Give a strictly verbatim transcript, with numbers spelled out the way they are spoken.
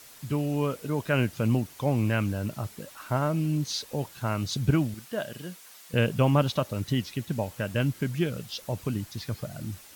då råkar han ut för en motgång, nämligen att hans och hans broder, de hade startat en tidskrift tillbaka, den förbjöds av politiska skäl.